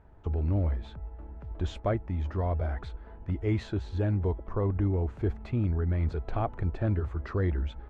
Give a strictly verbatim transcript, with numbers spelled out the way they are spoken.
noise. Despite these drawbacks, the Asus ZenBook Pro Duo fifteen remains a top contender for traders